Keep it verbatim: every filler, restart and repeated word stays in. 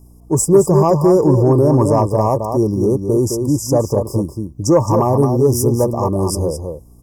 اس نے کہا کہ انہوں نے مذاکرات کے لیے پیشگی شرط رکھی جو ہمارے لیے ذلت آمیز ہے۔